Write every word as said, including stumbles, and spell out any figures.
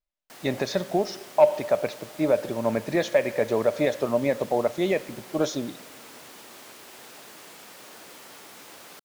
I en tercer curs, òptica, perspectiva, trigonometria esfèrica, geografia, astronomia, topografia i arquitectura civil.